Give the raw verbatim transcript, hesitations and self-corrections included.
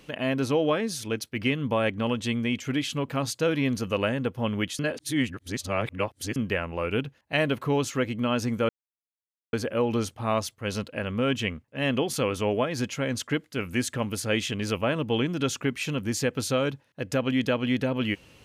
And as always, let's begin by acknowledging the traditional custodians of the land upon which downloaded, and of course recognising those elders past, present and emerging. And also, as always, a transcript of this conversation is available in the description of this episode at w w w